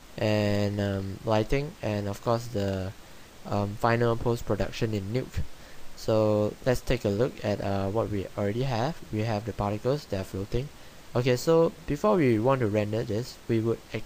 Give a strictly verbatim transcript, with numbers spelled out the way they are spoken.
and um, lighting, and of course the um, final post-production in Nuke. So let's take a look at uh, what we already have. We have the particles that are floating. Okay, so before we want to render this, we would